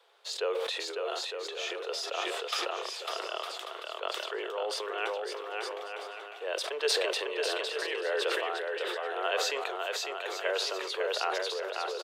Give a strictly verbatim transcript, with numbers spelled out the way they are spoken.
Stoked to, uh, to shoot the stuff. Shoot the stuff. I know. Got three rolls in there. Yeah, it's been discontinued. It's pretty rare to find. Uh, I've seen com I've seen comparisons with Astros with